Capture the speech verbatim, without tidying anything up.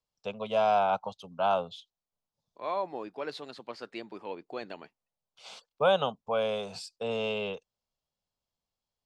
tengo ya acostumbrados. ¿Cómo? ¿Y cuáles son esos pasatiempos y hobbies? Cuéntame. Bueno, pues, eh,